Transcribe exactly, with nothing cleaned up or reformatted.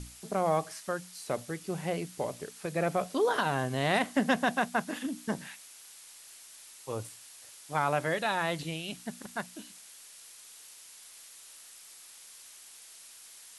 Pra Oxford só porque o Harry Potter foi gravado lá, né? Pô, fala a verdade, hein?